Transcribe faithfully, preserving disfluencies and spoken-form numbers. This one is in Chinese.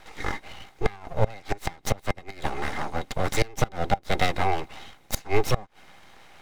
那我也很少做这个内容了哈，我我今天做的我都觉得让你常做，